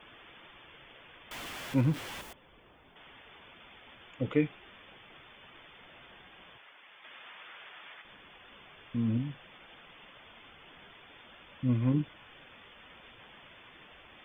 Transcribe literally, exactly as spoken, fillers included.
Mhm. Okay. Mhm. Mhm.